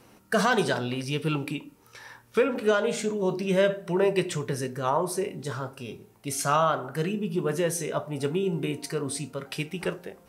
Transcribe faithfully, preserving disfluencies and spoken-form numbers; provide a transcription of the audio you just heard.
कहानी जान लीजिए फिल्म की। फिल्म की कहानी शुरू होती है पुणे के छोटे से गांव से, जहां के किसान गरीबी की वजह से अपनी ज़मीन बेचकर उसी पर खेती करते हैं।